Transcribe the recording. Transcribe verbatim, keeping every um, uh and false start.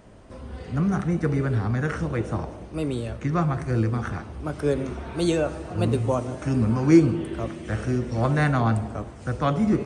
น้ำหนักนี่จะมีปัญหาไหมถ้าเข้าไปสอบไม่มีครับคิดว่ามาเกินหรือมาขาดมาเกินไม่เยอะไม่ถึงบอลคือเหมือนมาวิ่งครับแต่คือพร้อมแน่นอนครับแต่ตอนที่หยุด